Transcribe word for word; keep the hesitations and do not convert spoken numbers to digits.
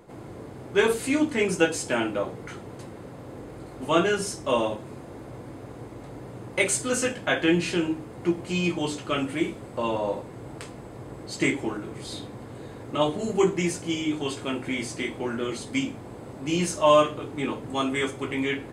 There are a few things that stand out. One is uh, explicit attention to key host country uh, stakeholders. Now, who would these key host country stakeholders be? These are, you know, one way of putting it,